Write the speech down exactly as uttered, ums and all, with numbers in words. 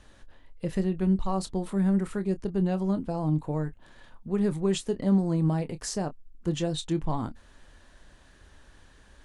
If it had been possible for him to forget the benevolent Valancourt, would have wished that Emily might accept the just Du Pont.